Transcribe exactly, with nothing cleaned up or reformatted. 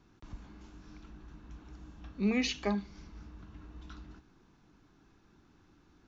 мышка